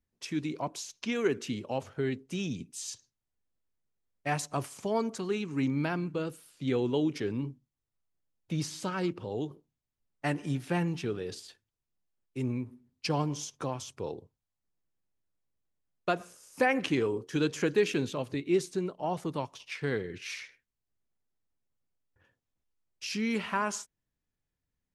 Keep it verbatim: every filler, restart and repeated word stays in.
to the obscurity of her deeds. As a fondly remembered theologian, disciple, and evangelist in John's Gospel. But thank you to the traditions of the Eastern Orthodox Church. She has